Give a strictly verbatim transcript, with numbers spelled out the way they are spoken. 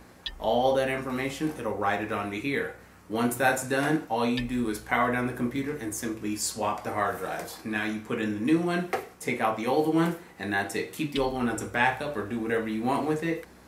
all that information, it'll write it onto here. Once that's done, all you do is power down the computer and simply swap the hard drives. Now you put in the new one, take out the old one, and that's it. Keep the old one as a backup or do whatever you want with it.